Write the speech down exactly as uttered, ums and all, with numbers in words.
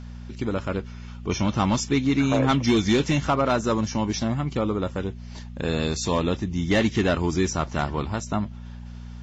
که بالاخره با شما تماس بگیریم، هم جزئیات این خبر از زبان شما بشنویم، هم که حالا بالاخره سوالات دیگری که در حوزه ثبت احوال هستم